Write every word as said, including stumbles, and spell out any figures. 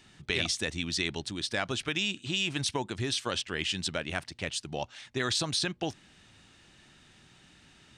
base yeah. that he was able to establish. But he, he even spoke of his frustrations about you have to catch the ball. There are some simple